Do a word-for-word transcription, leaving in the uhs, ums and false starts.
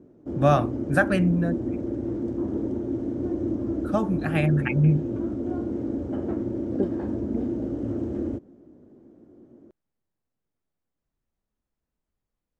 Vâng, dắt lên. Không, hai em Hạnh đi.